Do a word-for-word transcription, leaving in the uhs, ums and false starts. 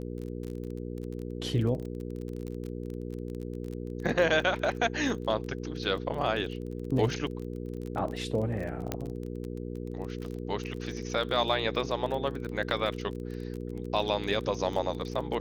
Kilo. Mantıklı bir cevap ama hayır. Ne? Boşluk. Al işte o ne ya? Boşluk. Boşluk fiziksel bir alan ya da zaman olabilir. Ne kadar çok alan ya da zaman alırsan boşluk.